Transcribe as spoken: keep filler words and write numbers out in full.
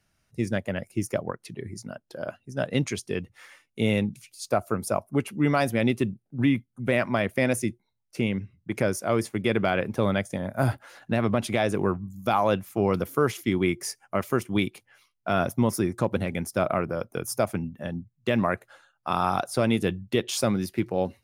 He's not gonna. He's got work to do. He's not. Uh, he's not interested in stuff for himself. Which reminds me, I need to revamp my fantasy team because I always forget about it until the next day. Uh, and I have a bunch of guys that were valid for the first few weeks or first week. Uh, mostly the Copenhagen stuff or the the stuff in, in Denmark. Uh, so I need to ditch some of these people